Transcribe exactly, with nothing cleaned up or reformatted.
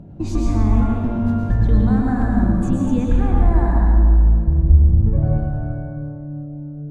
电视台祝妈妈母亲节快乐。